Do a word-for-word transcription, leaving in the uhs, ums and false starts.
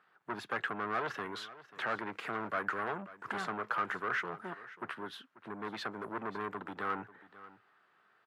with respect to, among other things, targeted killing by drone, which was somewhat controversial, yeah. which was you know, maybe something that wouldn't have been able to be done